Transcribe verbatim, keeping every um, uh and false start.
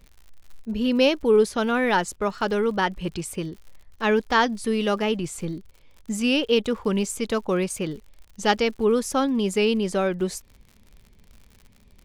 ভীমে পুৰোচনৰ ৰাজপ্ৰসাদৰো বাট ভেটিছিল আৰু তাত জুই লগাই দিছিল, যিয়ে এইটো সুনিশ্চিত কৰিছিল যাতে পুৰোচন নিজেই নিজৰ দুষ্ট